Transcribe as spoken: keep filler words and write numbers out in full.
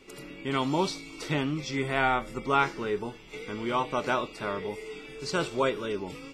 You know, most tins you have the black label, and we all thought that looked terrible. This has white label.